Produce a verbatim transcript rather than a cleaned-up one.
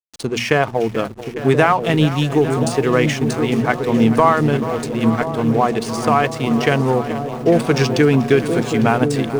to the shareholder without any legal consideration to the impact on the environment or to the impact on wider society in general, or for just doing good for humanity.